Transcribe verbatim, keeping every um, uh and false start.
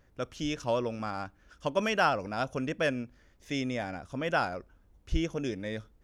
แล้วพี่เขาลงมาเขาก็ไม่ด่าหรอกนะคนที่เป็นซีเนียร์น่ะเขาไม่ด่าพี่คนอื่นใน